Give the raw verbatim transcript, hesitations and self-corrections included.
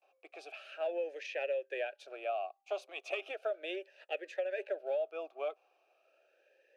because of how overshadowed they actually are. Trust me, take it from me, I've been trying to make a raw build work